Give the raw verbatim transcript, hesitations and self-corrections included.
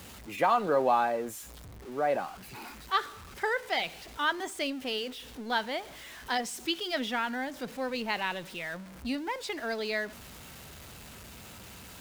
genre-wise, right on. Ah, perfect. On the same page. Love it. Uh, speaking of genres, before we head out of here, you mentioned earlier